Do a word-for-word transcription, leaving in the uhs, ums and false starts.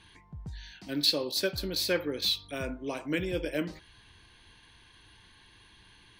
And so Septimus Severus, um, like many other emperors,